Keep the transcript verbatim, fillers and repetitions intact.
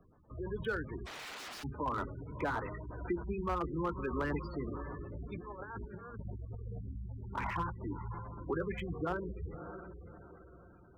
In New Jersey. Farm. Got it. fifteen miles north of Atlantic City. You going after her? I have to. Whatever she's done,